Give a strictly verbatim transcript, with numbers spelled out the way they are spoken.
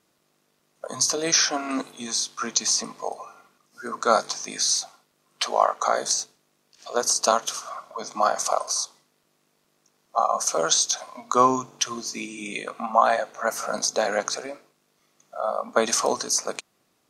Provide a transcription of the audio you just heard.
Installation is pretty simple. We've got these two archives. Let's start with my files. Uh, first, go to the My Preference directory. Uh, by default, it's located